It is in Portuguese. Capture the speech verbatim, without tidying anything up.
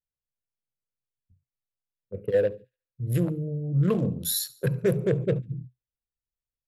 Que era You Lose.